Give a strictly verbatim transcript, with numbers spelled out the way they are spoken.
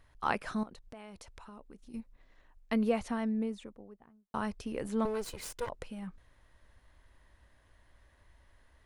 I can't bear to part with you, and yet I am miserable with anxiety as long as you stop here.